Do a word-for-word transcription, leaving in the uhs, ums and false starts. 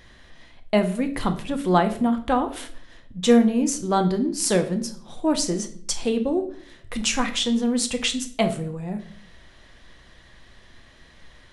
Every comfort of life knocked off? Journeys, London, servants, horses, table, contractions and restrictions everywhere.